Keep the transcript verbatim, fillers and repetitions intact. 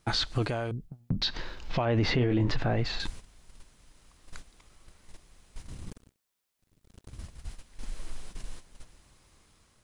will go out via the serial interface.